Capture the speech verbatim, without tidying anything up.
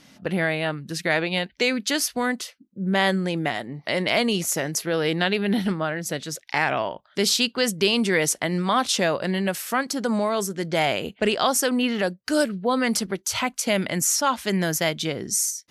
but here I am describing it. They just weren't manly men in any sense, really, not even in a modern sense, just at all. The Sheik was dangerous and macho and an affront to the morals of the day, but he also needed a good woman to protect him and soften those edges.